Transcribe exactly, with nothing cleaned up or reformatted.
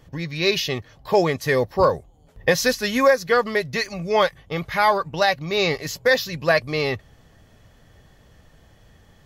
abbreviation COINTELPRO. And since the U S government didn't want empowered black men, especially black men,